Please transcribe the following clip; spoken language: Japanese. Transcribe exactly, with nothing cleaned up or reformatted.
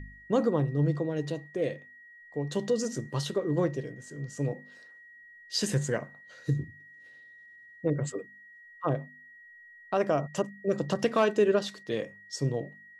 マグマに飲み込まれちゃって、こう、ちょっとずつ場所が動いてるんですよね、その施設が。なんかそはい。あ、だから、たなんか建て替えてるらしくて、その